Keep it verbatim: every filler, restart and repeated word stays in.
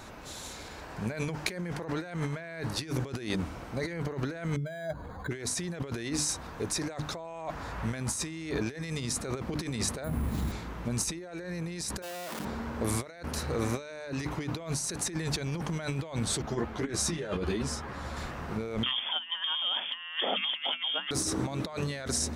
Ne nuk kemi problem me gjithë B D I-n. Ne kemi problem me kryesinë e B D I-s, e cila ka mendësi leniniste dhe putiniste. Mendësia leniniste vret dhe likuidon secilin që nuk mendon sikur kryesia e B D I-s. Monton njerëz